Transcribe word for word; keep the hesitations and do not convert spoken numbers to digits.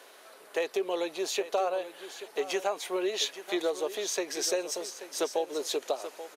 të etimologjisë shqiptare e gjithanshmërisht filozofisë së ekzistencës së popullit shqiptar.